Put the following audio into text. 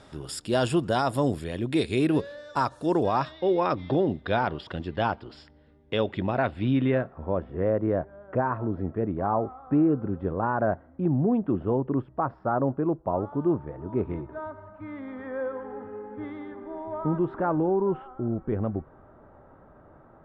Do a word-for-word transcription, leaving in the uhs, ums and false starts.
dos que ajudavam o velho guerreiro a coroar ou a gongar os candidatos. Elque Maravilha, Rogéria, Carlos Imperial, Pedro de Lara e muitos outros passaram pelo palco do velho guerreiro. Um dos calouros, o pernambucano